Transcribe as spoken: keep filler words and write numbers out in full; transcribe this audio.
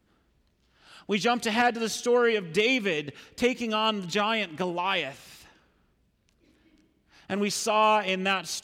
We jumped ahead to the story of David taking on the giant Goliath. And we saw in that